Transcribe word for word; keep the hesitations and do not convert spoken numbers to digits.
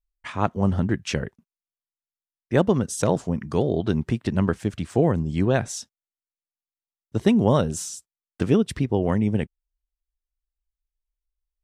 Hot one hundred chart. The album itself went gold and peaked at number fifty-four in the U S. The thing was, the Village People weren't even a